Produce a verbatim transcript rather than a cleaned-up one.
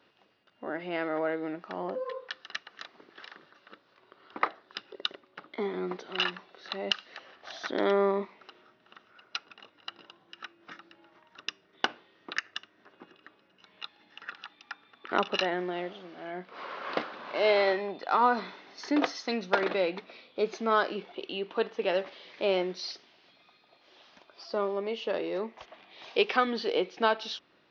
or a hammer, whatever you want to call it. And, um, okay, so, I'll put that in later, doesn't matter. And, uh, since this thing's very big, it's not, you, you put it together, and, so, let me show you. It comes, it's not just,